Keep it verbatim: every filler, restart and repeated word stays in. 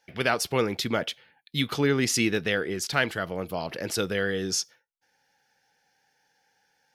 without spoiling too much, you clearly see that there is time travel involved. And so there is